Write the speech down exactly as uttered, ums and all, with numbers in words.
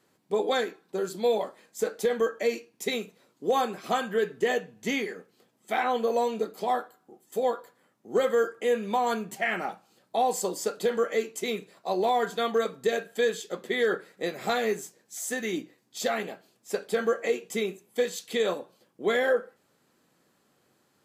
But wait, there's more. September eighteenth, one hundred dead deer found along the Clark Fork River in Montana. Also, September eighteenth, a large number of dead fish appear in Haize City, China. September eighteenth, fish kill. Where?